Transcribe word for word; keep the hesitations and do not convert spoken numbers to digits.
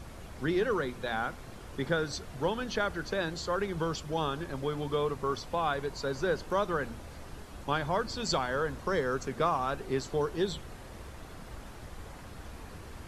reiterate that, because Romans chapter ten, starting in verse one, and we will go to verse five, it says this: Brethren, my heart's desire and prayer to God is for Israel.